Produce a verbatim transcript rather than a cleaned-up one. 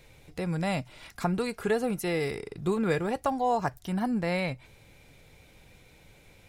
때문에 감독이 그래서 이제 논외로 했던 것 같긴 한데